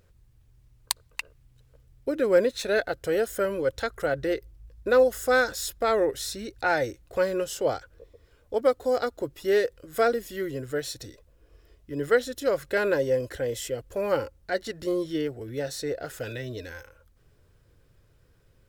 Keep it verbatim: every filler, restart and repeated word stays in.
Wode w'ani kyerɛ atɔeɛ fam wɔ Takoradi na wofa Sparrow C I kwan no so a, wobɛkɔ akɔpie Valley View University. University of Ghana yɛ nkran suapɔn a agye din yie wɔ wiase afanan nyinaa.